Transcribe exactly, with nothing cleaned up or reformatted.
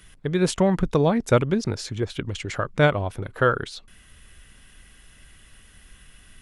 Maybe the storm put the lights out of business, suggested Mister Sharp. That often occurs.